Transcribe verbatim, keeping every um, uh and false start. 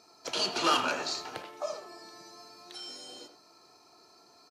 Plumbers.